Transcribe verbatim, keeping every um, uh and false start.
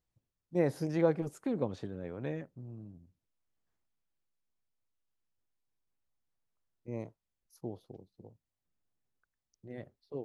ね、筋書きを作るかもしれないよね。うん。ね。そうそうそう。ね。そ